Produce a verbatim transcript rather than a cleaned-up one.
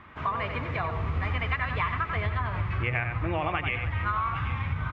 Còn này chín triệu, tại cái này cá đỏ dạ nó mắc tiền hơn đó. Vậy hả? Nó ngon lắm hả chị? Ngon.